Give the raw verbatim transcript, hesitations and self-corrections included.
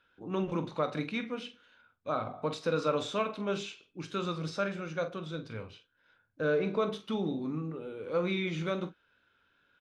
num grupo de quatro equipas, ah, podes ter azar ou sorte, mas os teus adversários vão jogar todos entre eles. Ah, enquanto tu, n- ali jogando